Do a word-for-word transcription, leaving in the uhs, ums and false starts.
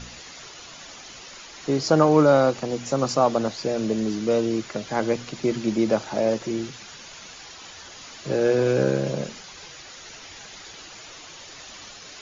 في سنة أولى كانت سنة صعبة نفسيا بالنسبة لي، كان في حاجات كتير جديدة في حياتي. آه،